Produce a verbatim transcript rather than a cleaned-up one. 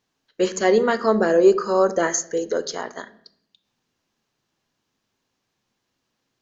بهترین مکان برای کار دست پیدا کردن